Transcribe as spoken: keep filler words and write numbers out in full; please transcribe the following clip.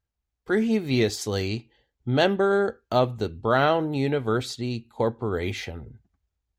Previously member of the Brown University Corporation.